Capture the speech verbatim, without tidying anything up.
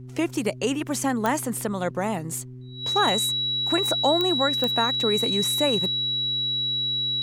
fifty to eighty percent less than similar brands. Plus, Quince only works with factories that use safe